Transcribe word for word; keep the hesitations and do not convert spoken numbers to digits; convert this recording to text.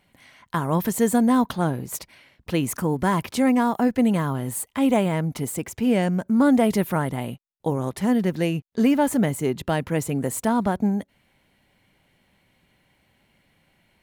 Our offices are now closed. Please call back during our opening hours, eight a m to six p m Monday to Friday, or alternatively, leave us a message by pressing the star button